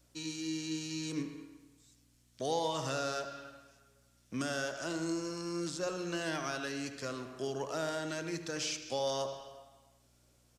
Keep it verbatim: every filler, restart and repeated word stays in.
طه ما أنزلنا عليك القرآن لتشقى